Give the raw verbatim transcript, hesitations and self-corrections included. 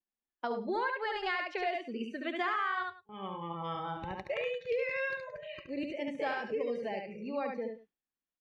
Award-winning actress Lisa Vidal. Aww, thank you. We need to insert applause there because you are just